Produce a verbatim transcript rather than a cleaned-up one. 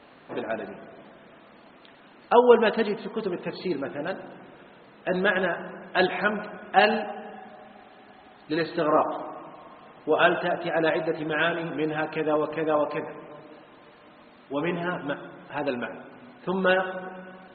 العالمين. أول ما تجد في كتب التفسير مثلا أن معنى الحمد ال للاستغراق، وال تأتي على عدة معاني منها كذا وكذا وكذا، ومنها هذا المعنى. ثم